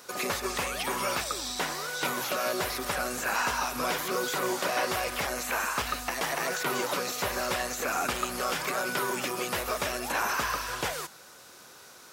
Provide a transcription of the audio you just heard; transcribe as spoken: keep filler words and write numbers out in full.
Looking so dangerous, you fly like Lufthansa. My flow so bad like cancer. Ask me a question, I'll answer. Me not Gambu, you me never Fanta.